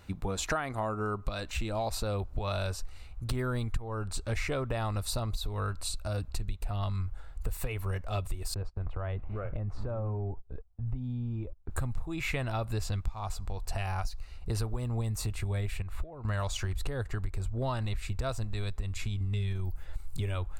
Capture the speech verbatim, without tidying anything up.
was trying harder, but she also was gearing towards a showdown of some sorts uh, to become the favorite of the assistants, right? Right. And so the completion of this impossible task is a win-win situation for Meryl Streep's character because, one, if she doesn't do it, then she knew, you know,